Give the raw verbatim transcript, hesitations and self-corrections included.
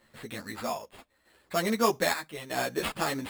significant results. So I'm going to go back, and uh, this time,